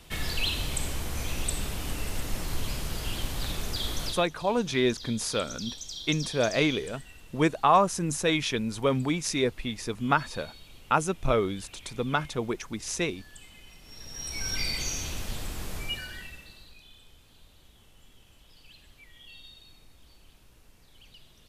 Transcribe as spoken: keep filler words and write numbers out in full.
Psychology is concerned, inter alia, with our sensations when we see a piece of matter, as opposed to the matter which we see.